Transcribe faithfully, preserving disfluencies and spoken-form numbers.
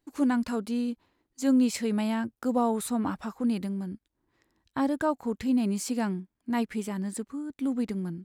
दुखुनांथाव दि जोंनि सैमाया गोबाव सम आफाखौ नेदोंमोन आरो गावखौ थैनायनि सिगां नायफैजानो जोबोद लुबैदोंमोन।